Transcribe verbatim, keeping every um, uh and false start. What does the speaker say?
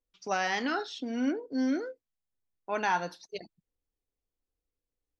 Planos? Hum, hum, ou nada de especial?